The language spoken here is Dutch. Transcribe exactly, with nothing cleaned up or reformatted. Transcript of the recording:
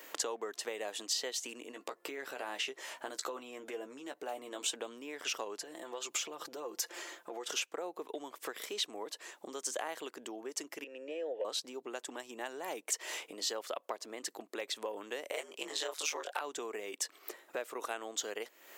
oktober tweeduizend zestien in een parkeergarage aan het Koningin Wilhelminaplein in Amsterdam neergeschoten en was op slag dood. Er wordt gesproken om een vergismoord omdat het eigenlijke doelwit een crimineel was die op Latou Mahina lijkt, in dezelfde appartementencomplex woonde en in dezelfde soort auto reed. Wij vroegen aan onze recht...